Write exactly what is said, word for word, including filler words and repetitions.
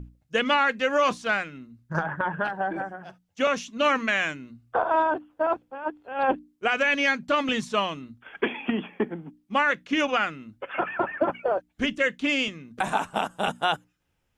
DeMar DeRozan. Josh Norman. LaDainian Tomlinson. Mark Cuban. Peter King.